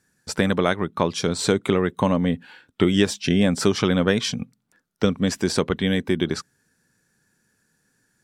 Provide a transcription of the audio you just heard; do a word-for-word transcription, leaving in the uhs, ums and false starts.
sustainable agriculture, circular economy, to E S G and social innovation. Don't miss this opportunity to discuss